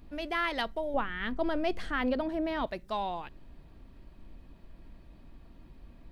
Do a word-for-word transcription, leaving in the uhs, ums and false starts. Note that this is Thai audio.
ไม่ได้แล้วปะวะก็มันไม่ทันก็ต้องให้แม่ออกไปก่อน